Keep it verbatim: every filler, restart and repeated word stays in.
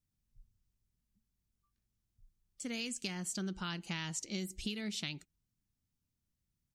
Today's guest on the podcast is Peter Shank.